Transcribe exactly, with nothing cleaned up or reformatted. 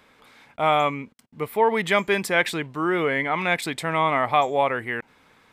Um, before we jump into actually brewing, I'm going to actually turn on our hot water here.